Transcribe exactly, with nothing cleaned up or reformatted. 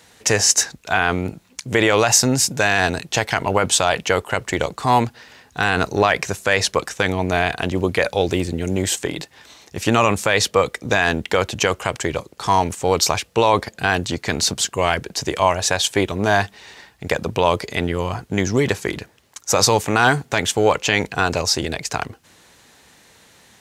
latest um, video lessons, then check out my website, joe crabtree dot com, and like the Facebook thing on there, and you will get all these in your newsfeed. If you're not on Facebook, then go to joe crabtree dot com forward slash blog, and you can subscribe to the R S S feed on there and get the blog in your newsreader feed. So that's all for now. Thanks for watching, and I'll see you next time.